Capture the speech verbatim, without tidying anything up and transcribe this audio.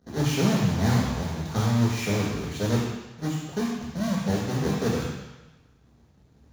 You're showing me out on the tiny shoulders, and it was quite painful to look at it.